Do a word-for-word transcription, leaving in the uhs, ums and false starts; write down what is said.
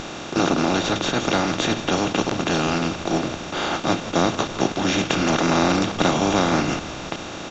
normalizace v rámci tohoto obdélníku a pak použít normální prahování.